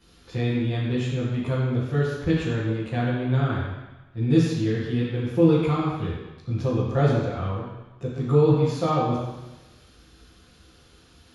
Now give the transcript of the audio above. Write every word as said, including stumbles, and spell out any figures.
attained the ambition of becoming the first pitcher in the Academy nine. In this year he had been fully confident, until the present hour, that the goal he sought was